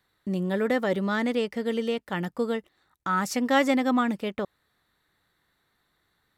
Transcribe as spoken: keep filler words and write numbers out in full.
നിങ്ങളുടെ വരുമാന രേഖകളിലെ കണക്കുകൾ ആശങ്കാജനകമാണ് കേട്ടോ.